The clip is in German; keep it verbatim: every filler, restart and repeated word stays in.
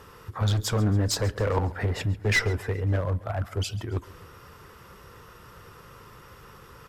Die Position im Netzwerk der europäischen Bischöfe inne und beeinflusse die Ökumenische